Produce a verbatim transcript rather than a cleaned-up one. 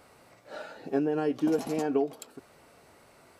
And then I do a handle